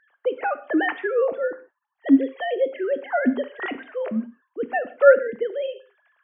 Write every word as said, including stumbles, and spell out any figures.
they talked the matter over and decided to return to Saxholm without further delay.